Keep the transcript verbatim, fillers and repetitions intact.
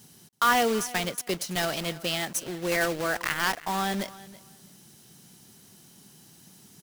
I always find it's good to know in advance where we're at on